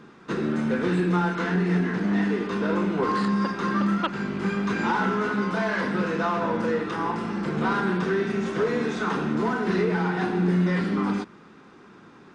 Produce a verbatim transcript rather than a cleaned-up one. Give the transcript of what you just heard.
To visit my granny and her nanny selling work. I'm running barefooted all day long, climbing trees, free as the sun. One day I happened to catch my